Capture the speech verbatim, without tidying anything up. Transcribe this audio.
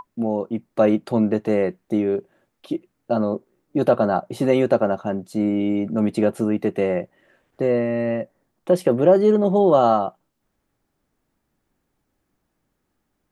もいっぱい飛んでてっていう、き、あの、豊かな、自然豊かな感じの道が続いてて、で、確かブラジルの方は、